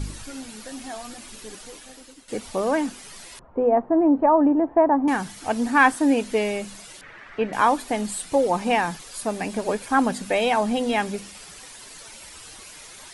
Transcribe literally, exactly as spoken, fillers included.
Den her under, du sætter på, kan du det? Det prøver jeg. Det er sådan en sjov lille fætter her, og den har sådan et, øh, et afstandsspor her, som man kan rykke frem og tilbage, afhængig af om vi